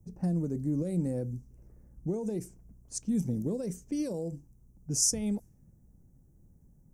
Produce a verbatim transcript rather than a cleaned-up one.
pen with a Goulet nib, will they, excuse me, will they feel the same